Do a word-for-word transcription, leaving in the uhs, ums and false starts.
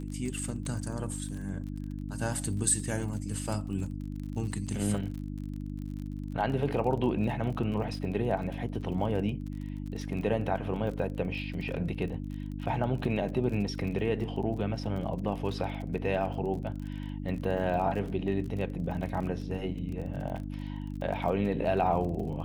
كتير، فانت هتعرف هتعرف تتبسط يعني وما تلفها كلها، ممكن تلفها. امم انا عندي فكره برضو ان احنا ممكن نروح اسكندريه، يعني في حته المايه دي. اسكندريه انت عارف المايه بتاعتها مش مش قد كده، فاحنا ممكن نعتبر ان اسكندريه دي خروجه مثلا، نقضيها فسح بتاع خروجه. انت عارف بالليل الدنيا بتبقى هناك عامله ازاي، آه، آه، حوالين القلعه